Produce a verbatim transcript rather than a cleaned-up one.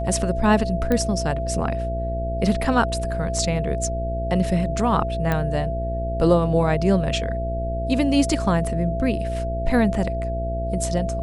As for the private and personal side of his life, it had come up to the current standards, and if it had dropped now and then below a more ideal measure, even these declines have been brief, parenthetic, incidental.